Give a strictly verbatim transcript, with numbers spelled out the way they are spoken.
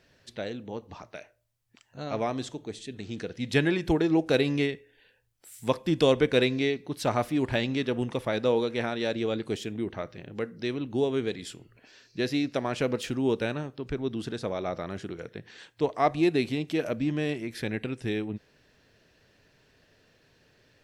Style بہت بھاتا ہے, عوام اس کو کوشچن نہیں کرتی. جنرلی تھوڑے لوگ کریں گے, وقتی طور پہ کریں گے, کچھ صحافی اٹھائیں گے جب ان کا فائدہ ہوگا کہ ہاں یار یہ والے کویشچن بھی اٹھاتے ہیں, but they will go away very soon. جیسے ہی تماشا بٹ شروع ہوتا ہے نا تو پھر وہ دوسرے سوالات آنا شروع کرتے ہیں. تو آپ یہ دیکھیں کہ ابھی میں ایک سینیٹر تھے, ان